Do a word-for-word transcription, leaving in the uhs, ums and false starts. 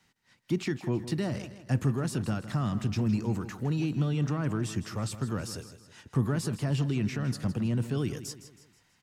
Get your quote today at Progressive dot com to join the over twenty-eight million drivers who trust Progressive. Progressive Casualty Insurance Company and Affiliates.